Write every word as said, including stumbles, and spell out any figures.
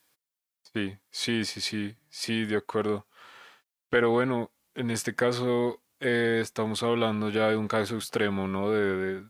Sí, sí, sí, sí, sí, de acuerdo. Pero bueno, en este caso eh, estamos hablando ya de un caso extremo, ¿no? De, de-